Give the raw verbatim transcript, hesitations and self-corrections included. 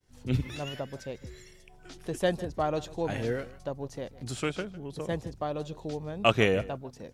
Another double tick. The sentence biological woman. I hear it. Double tick. Sorry, sorry. The sentence biological woman. Okay. Yeah. Double tick.